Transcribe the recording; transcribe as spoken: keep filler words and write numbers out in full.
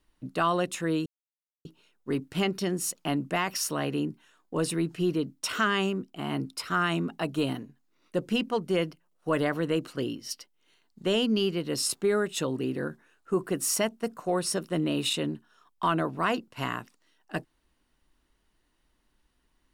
idolatry, repentance, and backsliding was repeated time and time again. The people did whatever they pleased. They needed a spiritual leader who could set the course of the nation on a right path